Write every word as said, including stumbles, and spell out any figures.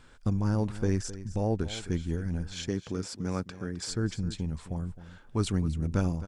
A mild-faced, baldish figure in a shapeless military surgeon's uniform was ringing the bell.